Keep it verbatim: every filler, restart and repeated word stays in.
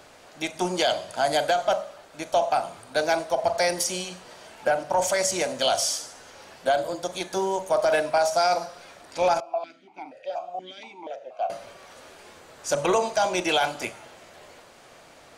ditunjang, hanya dapat ditopang dengan kompetensi dan profesi yang jelas. Dan untuk itu Kota Denpasar telah melakukan, telah mulai melakukan sebelum kami dilantik